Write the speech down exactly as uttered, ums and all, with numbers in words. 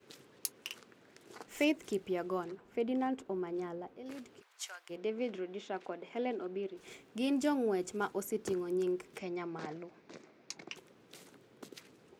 Faith Kipyegon, Ferdinand Omanyala, Eliud Kipchoge, David Rudisha kod Hellen Obiri gin jong'wech ma oseting'o nying Kenya malo.